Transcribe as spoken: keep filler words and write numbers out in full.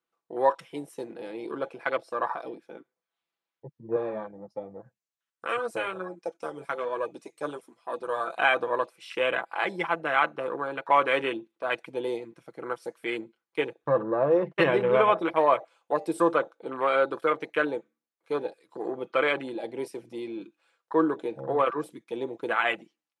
ووقحين سِنّة، يعني يقول لك الحاجة بصراحة أوي، فاهم؟ إزاي يعني مثلًا؟ يعني مش مثلًا فاهم. لو أنت بتعمل حاجة غلط، بتتكلم في محاضرة، قاعد غلط في الشارع، أي حد هيعدّي هيقوم قايل لك اقعد عدل، أنت قاعد كده ليه؟ أنت فاكر نفسك فين؟ كده. والله! دي يعني دي لغة بقى الحوار، وطّي صوتك، الم الدكتورة بتتكلم، كده، ك وبالطريقة دي الaggressive دي ال كلّه كده، هو آه. الروس بيتكلموا كده عادي.